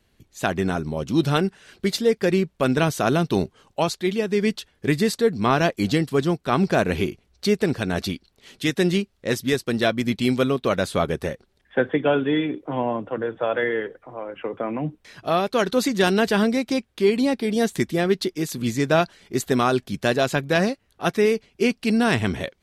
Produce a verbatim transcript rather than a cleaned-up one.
ਸਾਡੇ ਨਾਲ ਮੌਜੂਦ ਹਨ ਪਿਛਲੇ ਕਰੀਬ ਪੰਦਰਾਂ ਸਾਲਾਂ ਤੋਂ ਆਸਟ੍ਰੇਲੀਆ ਦੇ ਵਿੱਚ ਰਜਿਸਟਰਡ ਮਾਰਾ ਏਜੰਟ ਵਜੋਂ ਕੰਮ ਕਰ ਰਹੇ ਚੇਤਨ ਖੰਨਾ ਜੀ। ਚੇਤਨ ਜੀ, ਐਸ ਬੀ ਐਸ ਪੰਜਾਬੀ ਦੀ ਟੀਮ ਵੱਲੋਂ ਤੁਹਾਡਾ ਸਵਾਗਤ ਹੈ। ਸਤਿ ਸ਼੍ਰੀ ਅਕਾਲ ਜੀ, ਤੁਹਾਡੇ ਸਾਰੇ ਸ਼ਰੋਤਿਆਂ ਨੂੰ। ਤੁਹਾਡੇ ਤੋਂ ਅਸੀਂ ਜਾਣਨਾ ਚਾਹਾਂਗੇ ਕਿ ਕਿਹੜੀਆਂ-ਕਿਹੜੀਆਂ ਸਥਿਤੀਆਂ ਵਿੱਚ ਇਸ ਵੀਜ਼ੇ ਦਾ ਇਸਤੇਮਾਲ ਕੀਤਾ ਜਾ ਸਕਦਾ ਹੈ ਅਤੇ ਇਹ ਕਿੰਨਾ ਅਹਿਮ ਹੈ।